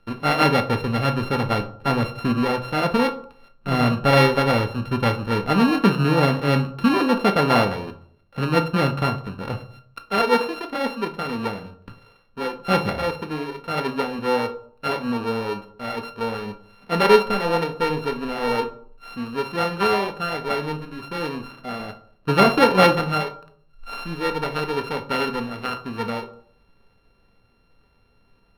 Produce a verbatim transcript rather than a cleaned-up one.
I, I got this, and it had this sort of like almost three D art style to it. Um, but I, I got it from two thousand three. I mean, this is new, and, and Tina looks like a lolly, and it makes me uncomfortable. Uh, well, she's supposed to be kind of young. Like, she's okay. supposed to be kind of a young girl out in the world, uh, exploring. And that is kind of one of the things that, you know, like, she's this young girl kind of running into these things. Uh, there's also, like, on how she's able to handle herself better than her half these adult